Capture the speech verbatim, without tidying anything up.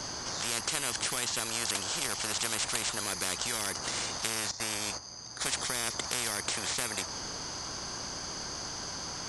The antenna of choice I'm using here for this demonstration in my backyard is the Cushcraft A R two seventy.